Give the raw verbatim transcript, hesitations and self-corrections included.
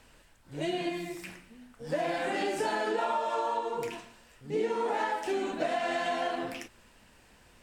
If there is a load you have to bear,